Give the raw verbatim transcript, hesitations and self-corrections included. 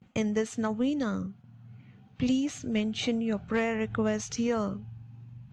in this novena. Please mention your prayer request here.